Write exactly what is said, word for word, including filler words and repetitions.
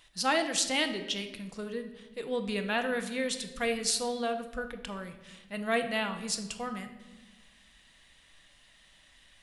As I understand it, Jake concluded, it will be a matter of years to pray his soul out of purgatory, and right now he's in torment.